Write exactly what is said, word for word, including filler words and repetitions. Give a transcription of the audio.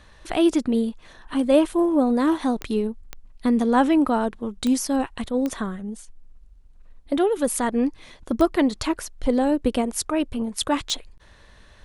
have aided me, I therefore will now help you, and the loving God will do so at all times." And all of a sudden, the book under Tuck's pillow began scraping and scratching.